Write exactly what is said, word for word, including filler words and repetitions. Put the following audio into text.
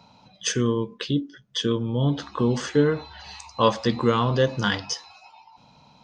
to keep to Montgolfier off the ground at night.